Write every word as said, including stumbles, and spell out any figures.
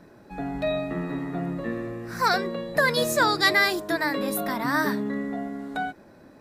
本当にしょうがない人なんですから。